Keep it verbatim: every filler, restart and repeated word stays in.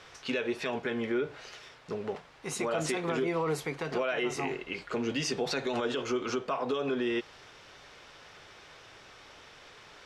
qu'il avait fait en plein milieu. Donc bon. Et c'est voilà, comme ça que va je, vivre le spectateur. Voilà, et, et comme je dis, c'est pour ça qu'on va dire que je, je pardonne les,